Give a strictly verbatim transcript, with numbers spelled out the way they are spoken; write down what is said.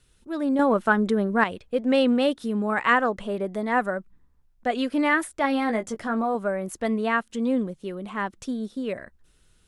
really know if I'm doing right. It may make you more addlepated than ever, but you can ask Diana to come over and spend the afternoon with you and have tea here.